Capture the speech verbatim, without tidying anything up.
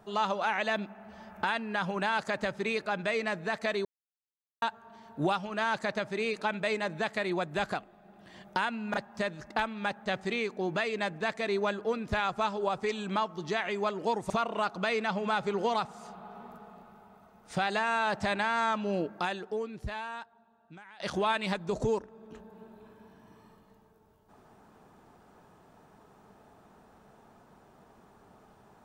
الله أعلم أن هناك تفريقا بين الذكر وهناك تفريقا بين الذكر والذكر. أما أما التفريق بين الذكر والأنثى فهو في المضجع والغرف، فرق بينهما في الغرف، فلا تنام الأنثى مع إخوانها الذكور،